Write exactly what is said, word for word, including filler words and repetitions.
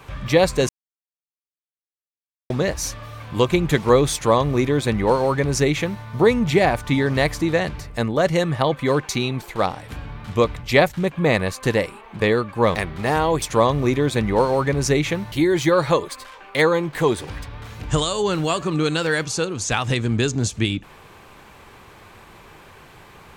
just as Ole Miss. Looking to grow strong leaders in your organization? Bring Jeff to your next event and let him help your team thrive. Book Jeff McManus today. They're grown. And now, strong leaders in your organization? Here's your host, Aaron Kozort. Hello and welcome to another episode of South Haven Business Beat.